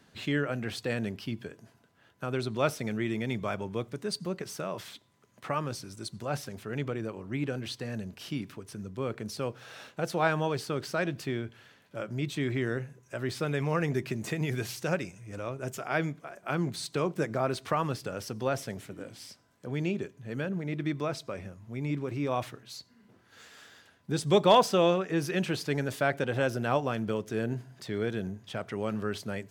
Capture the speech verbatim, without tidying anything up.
Hear, understand, and keep it. Now, there's a blessing in reading any Bible book, but this book itself promises this blessing for anybody that will read, understand, and keep what's in the book. And so that's why I'm always so excited to uh, meet you here every Sunday morning to continue this study. You know, that's I'm I'm stoked that God has promised us a blessing for this, and we need it. Amen. We need to be blessed by Him. We need what He offers. This book also is interesting in the fact that it has an outline built in to it in chapter one, verse nineteen.